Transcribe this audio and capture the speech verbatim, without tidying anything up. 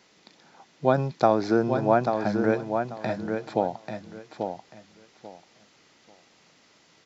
one thousand one hundred and four